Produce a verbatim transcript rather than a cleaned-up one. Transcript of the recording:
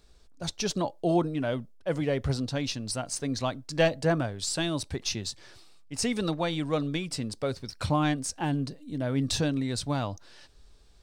That's just not ordinary, you know, everyday presentations. That's things like de- demos, sales pitches. It's even the way you run meetings, both with clients and, you know, internally as well.